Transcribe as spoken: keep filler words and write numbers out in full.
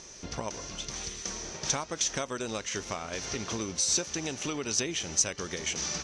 problems. Topics covered in Lecture five include sifting and fluidization segregation,